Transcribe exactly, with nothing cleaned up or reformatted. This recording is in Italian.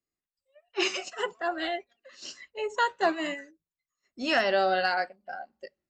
Esattamente, esattamente. Io ero la cantante.